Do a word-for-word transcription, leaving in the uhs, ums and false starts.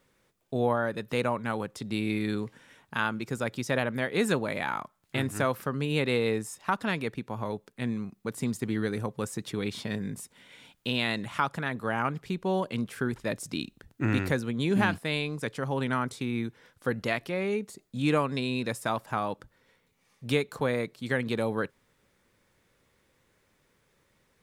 or that they don't know what to do. Um, because like you said, Adam, there is a way out. And mm-hmm. so for me, it is, how can I give people hope in what seems to be really hopeless situations? And how can I ground people in truth that's deep? Mm-hmm. Because when you have mm-hmm. things that you're holding on to for decades, you don't need a self-help. Get quick. You're going to get over it.